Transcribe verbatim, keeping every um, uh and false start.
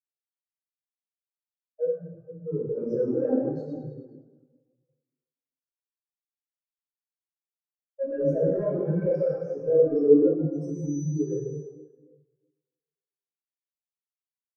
C'est pas